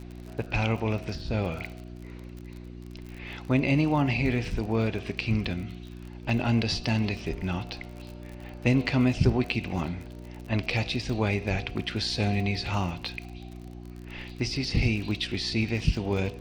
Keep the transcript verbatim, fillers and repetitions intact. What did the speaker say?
The parable of the sower. When anyone heareth the word of the kingdom, and understandeth it not, then cometh the wicked one, and catcheth away that which was sown in his heart. This is he which receiveth the word